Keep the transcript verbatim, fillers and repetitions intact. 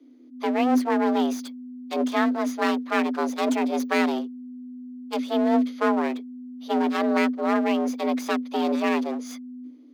The rings were released, and countless light particles entered his body. If he moved forward, he would unlock more rings and accept the inheritance.